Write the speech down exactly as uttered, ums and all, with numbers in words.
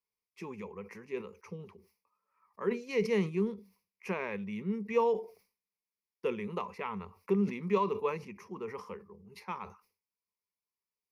就有了直接的冲突。而叶剑英在林彪的领导下呢，跟林彪的关系处的是很融洽的。